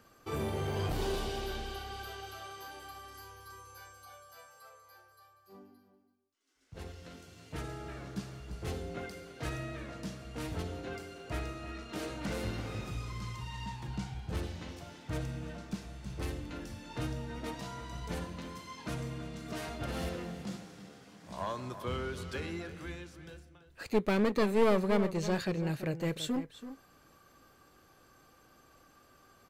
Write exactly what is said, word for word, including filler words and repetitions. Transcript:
Χτυπάμε τα δύο αυγά με τη ζάχαρη να φρατέψουν.